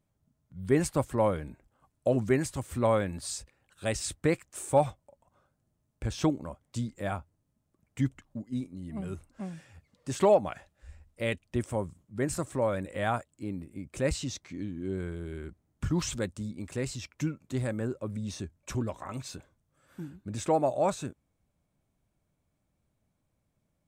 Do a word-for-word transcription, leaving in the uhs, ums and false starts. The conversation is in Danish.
venstrefløjen og venstrefløjens respekt for personer, de er dybt uenige med. Mm. Mm. Det slår mig, at det for venstrefløjen er en, en klassisk øh, plusværdi, en klassisk dyd, det her med at vise tolerance. Mm. Men det slår mig også,